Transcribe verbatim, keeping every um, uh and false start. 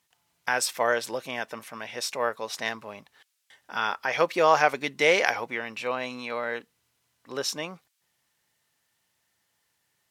as far as looking at them from a historical standpoint. Uh, I hope you all have a good day. I hope you're enjoying your listening.